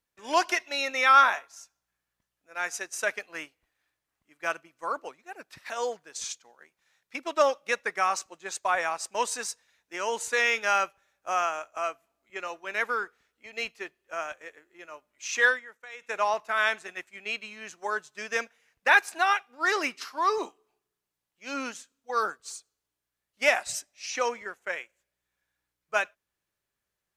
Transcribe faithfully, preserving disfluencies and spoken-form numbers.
look at me in the eyes. And then I said, secondly, you've got to be verbal. You've got to tell this story. People don't get the gospel just by osmosis. The old saying of, uh, of you know, whenever you need to, uh, you know, share your faith at all times, and if you need to use words, do them. That's not really true. Use words. Yes, show your faith. But